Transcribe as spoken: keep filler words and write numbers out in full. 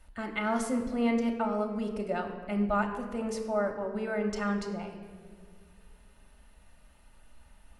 Aunt Allison planned it all a week ago and bought the things for it while we were in town today.